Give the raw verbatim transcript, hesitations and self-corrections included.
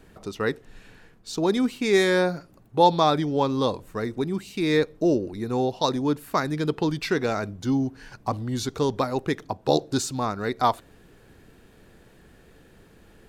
right? So when you hear Bob Marley, One Love, right? When you hear, oh, you know, Hollywood finally going to pull the trigger and do a musical biopic about this man, right? After